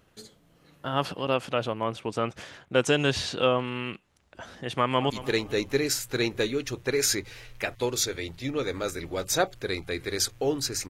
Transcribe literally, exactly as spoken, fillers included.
Ah, oder vielleicht auch neunzig Prozent. Letztendlich, ähm, ich meine, man muss... Y treinta y tres, treinta y ocho, trece, catorce, veintiuno, además del WhatsApp, treinta y tres, once,